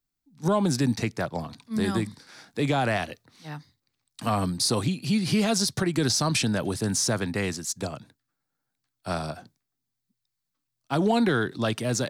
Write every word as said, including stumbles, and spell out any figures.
Romans didn't take that long. They no. they, they got at it. Yeah. Um. So he he he has this pretty good assumption that within seven days it's done. Uh. I wonder, like as I